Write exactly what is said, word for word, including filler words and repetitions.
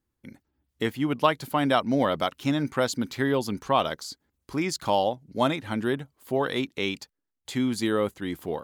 If you would like to find out more about Canon Press materials and products, please call one eight hundred, four eight eight, two zero three four.